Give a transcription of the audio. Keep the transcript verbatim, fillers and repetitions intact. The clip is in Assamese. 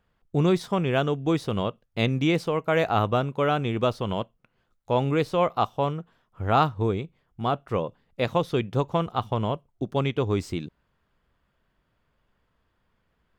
ঊনৈছশ নিৰানব্বৈ চনত এনডিএ চৰকাৰে আহ্বান কৰা নিৰ্বাচনত কংগ্ৰেছৰ আসন হ্ৰাস হৈ মাত্ৰ এশ চৈধ্য খন আসনত উপনীত হৈছিল।